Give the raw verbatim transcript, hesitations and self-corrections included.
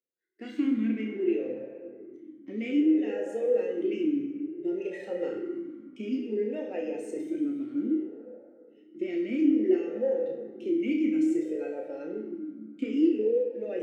ככה אמר בן גוריון, עלינו לעזור לאנגלים במלחמה, כאילו לא היה ספר לבן, ועלינו לעמוד כנגד הספר הלבן, כאילו לא היה